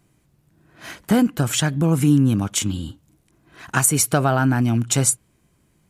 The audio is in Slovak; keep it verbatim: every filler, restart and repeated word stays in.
Tento však bol výnimočný. Asistovala na ňom čest